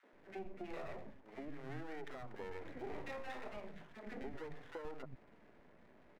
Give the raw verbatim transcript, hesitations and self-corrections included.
He's really accommodating. He's just so